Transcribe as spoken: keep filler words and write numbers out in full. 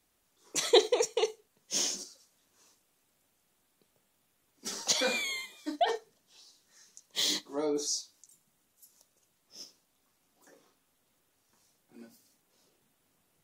Gross.